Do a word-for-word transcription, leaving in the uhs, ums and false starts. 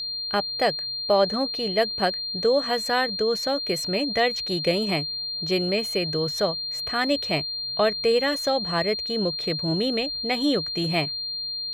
अब तक पौधों की लगभग दो हजार दो सौ किस्में दर्ज की गई हैं, जिनमें से दो सौ स्थानिक हैं और तेरह सौ भारत की मुख्य भूमि में नहीं उगती हैं।